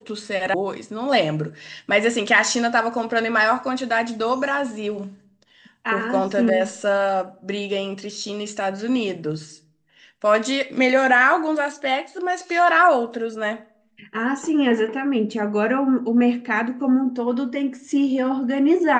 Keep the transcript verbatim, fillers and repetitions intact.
será? Não lembro. Mas assim, que a China estava comprando em maior quantidade do Brasil por Ah, conta sim. dessa briga entre China e Estados Unidos. Pode melhorar alguns aspectos, mas piorar outros, né? Ah, sim, exatamente. Agora o, o mercado como um todo tem que se reorganizar.